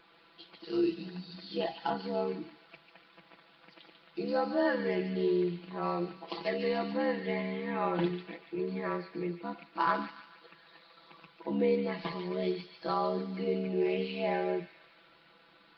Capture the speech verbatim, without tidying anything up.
So yeah, also jag behöver ni ha, eller jag behöver ha min hos min pappa och mina favoriter, Gunnar, Harry